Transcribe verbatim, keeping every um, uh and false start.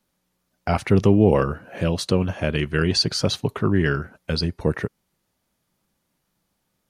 After the war, Hailstone had a very successful career as a portrait painter.